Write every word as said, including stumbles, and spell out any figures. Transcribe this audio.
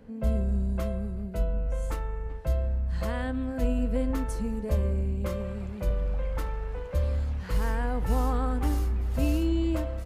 News, I'm leaving today. I wanna